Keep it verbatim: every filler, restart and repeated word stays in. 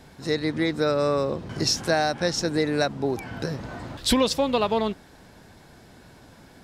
Se ripeto, questa festa della botte. Sullo sfondo la volontà